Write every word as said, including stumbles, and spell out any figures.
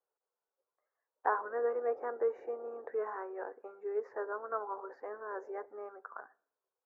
بهونه داریم یکم بشینیم توی حیاط، اینجوری صدامون هم آقا حسین رو اذیت نمی‌کنه.